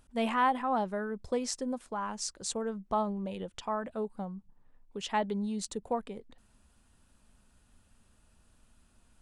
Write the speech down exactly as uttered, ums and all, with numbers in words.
They had, however, replaced in the flask a sort of bung made of tarred oakum, which had been used to cork it.